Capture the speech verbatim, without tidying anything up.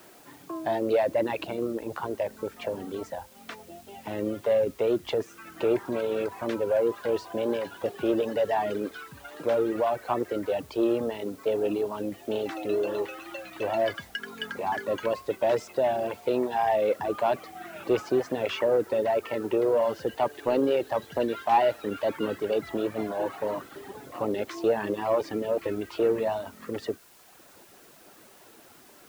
Um, yeah, then I came in contact with Joe and Lisa. And uh, they just gave me from the very first minute the feeling that I'm very welcomed in their team, and they really want me to, to have, yeah, that was the best uh, thing I, I got. This season I showed that I can do also top twenty, top twenty-five, and that motivates me even more for, for next year. And I also know the material from Super